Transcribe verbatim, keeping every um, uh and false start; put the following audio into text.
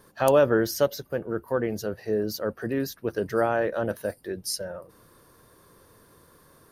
However, subsequent recordings of his are produced with a dry, unaffected sound.